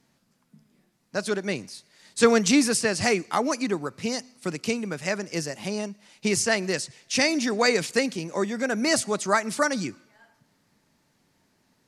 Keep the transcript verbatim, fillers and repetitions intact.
That's what it means. So when Jesus says, hey, I want you to repent for the kingdom of heaven is at hand, he is saying this, change your way of thinking or you're going to miss what's right in front of you.